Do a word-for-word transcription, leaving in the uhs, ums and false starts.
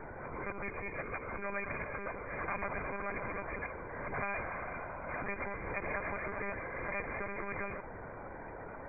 আমাদের